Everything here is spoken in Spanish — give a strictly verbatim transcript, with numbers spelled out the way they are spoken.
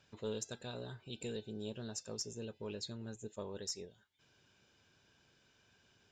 fue destacada y que definieron las causas de la población más desfavorecida.